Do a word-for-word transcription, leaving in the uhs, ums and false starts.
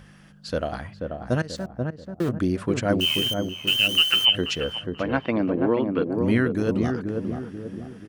said I. Said I. Then I said, then I said her beef, which I, which I, which I, kerchief, by nothing in the world but mere good luck.